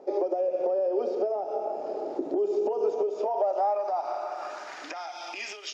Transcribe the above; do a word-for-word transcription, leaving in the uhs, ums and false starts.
koja je uspela uz podršku svoga naroda da izvrši